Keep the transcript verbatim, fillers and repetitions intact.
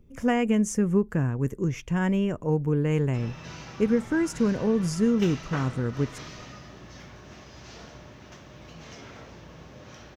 Clegg and Suvuka with Ushtani Obulele. It refers to an old Zulu proverb which